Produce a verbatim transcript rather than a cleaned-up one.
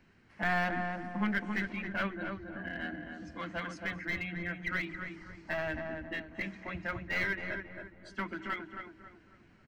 Um, one hundred fifty thousand, uh, I suppose that was spent really in year three. Um, the thing to point out there is that struggle through